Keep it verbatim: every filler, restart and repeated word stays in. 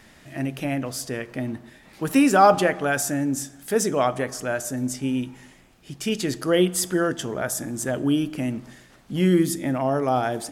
and a candlestick. And with these object lessons, physical objects lessons, he he teaches great spiritual lessons that we can use in our lives